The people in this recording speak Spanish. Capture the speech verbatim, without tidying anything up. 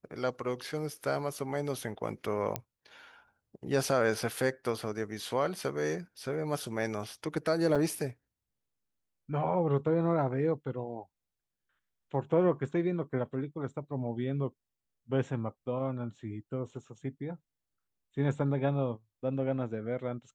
La producción está más o menos en cuanto, ya sabes, efectos audiovisual, se ve, se ve más o menos. ¿Tú qué tal? ¿Ya la viste? No, bro, todavía no la veo, pero por todo lo que estoy viendo que la película está promoviendo, ves en McDonald's y todos esos sitios, sí me están dando, dando ganas de verla antes